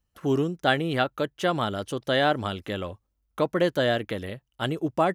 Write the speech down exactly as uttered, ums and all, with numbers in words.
व्हरून तांणी ह्या कच्च्या म्हालाचो तयार म्हाल केलो, कपडे तयार केले, आनी उपाट